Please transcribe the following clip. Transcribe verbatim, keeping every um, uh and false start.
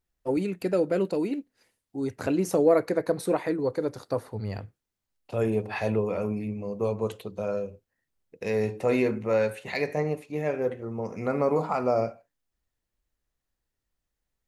طويل كده وباله طويل، وتخليه يصورك كده كام صورة حلوة كده تخطفهم يعني. طيب حلو قوي موضوع بورتو ده. آه، طيب آه، في حاجة تانية فيها غير الم... ان انا اروح على